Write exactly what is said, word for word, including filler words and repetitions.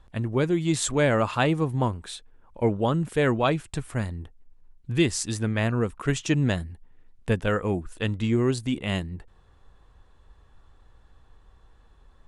And whether ye swear a hive of monks, or one fair wife to friend, this is the manner of Christian men, that their oath endures the end.